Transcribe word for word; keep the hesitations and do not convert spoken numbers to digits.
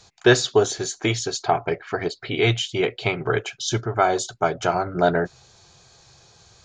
This was his thesis topic for his PhD at Cambridge, supervised by John Leonard.